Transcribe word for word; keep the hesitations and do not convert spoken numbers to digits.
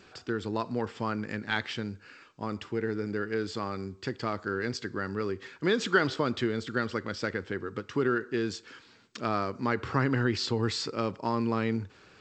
There's a lot more fun and action on Twitter than there is on TikTok or Instagram, really. I mean, Instagram's fun too. Instagram's like my second favorite, but Twitter is uh, my primary source of online